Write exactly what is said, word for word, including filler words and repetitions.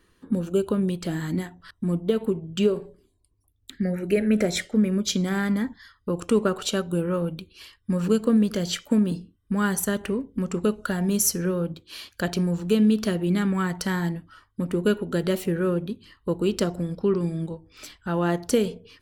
muvugeko mita ana, mudde ku ddyo muvuge mita kikumi mu kinaana okutuuka ku Kyaggwe Road, muvugeko mita kikumi mu asatu mutuuke ku Kamisi Road, kati muvuge mita bina mu ataano mutuuke ku Gaddafi Road okuyita ku Nkulungo. Awo ate